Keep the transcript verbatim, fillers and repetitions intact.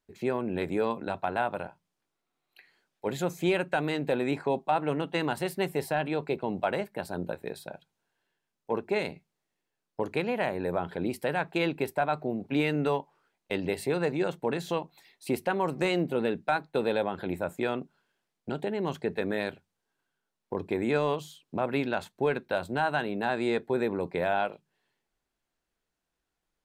le dio la palabra. Por eso ciertamente le dijo: Pablo, no temas, es necesario que comparezcas ante César. ¿Por qué? Porque él era el evangelista, era aquel que estaba cumpliendo el deseo de Dios. Por eso, si estamos dentro del pacto de la evangelización, no tenemos que temer, porque Dios va a abrir las puertas, nada ni nadie puede bloquear